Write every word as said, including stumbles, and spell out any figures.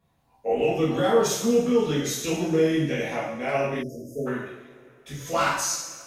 Although the grammar school buildings still remain, they have now been converted to flats